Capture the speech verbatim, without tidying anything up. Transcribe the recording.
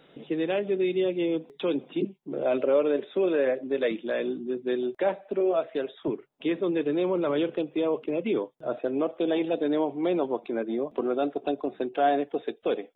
En general yo te diría que Chonchi, alrededor del sur de, de la isla, el, desde el Castro hacia el sur, que es donde tenemos la mayor cantidad de bosque nativo. Hacia el norte de la isla tenemos menos bosque nativo, por lo tanto están concentradas en estos sectores.